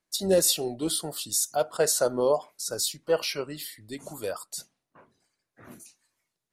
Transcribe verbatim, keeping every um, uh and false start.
Destination de son fils après sa mort, sa supercherie fut découverte.